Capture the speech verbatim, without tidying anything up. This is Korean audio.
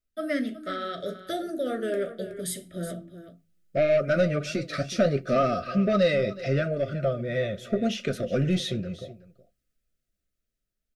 처음이니까 어떤 거를 얻고 싶어요? 어, 나는 역시 자취하니까 한 번에 대량으로 한 다음에 소분시켜서 얼릴 수 있는 거.